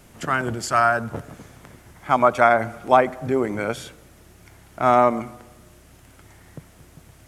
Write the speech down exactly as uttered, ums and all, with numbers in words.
trying to decide how much I like doing this. Um,